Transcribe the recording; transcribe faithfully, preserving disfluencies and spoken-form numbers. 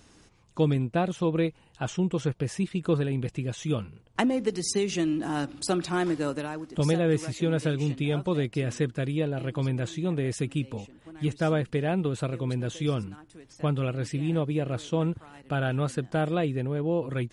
comentar sobre asuntos específicos de la investigación. Tomé la decisión hace algún tiempo de que aceptaría la recomendación de ese equipo y estaba esperando esa recomendación. Cuando la recibí no había razón para no aceptarla y de nuevo reiteré